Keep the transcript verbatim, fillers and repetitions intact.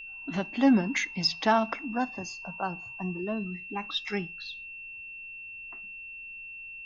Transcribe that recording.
The plumage is dark rufous above and below with black streaks.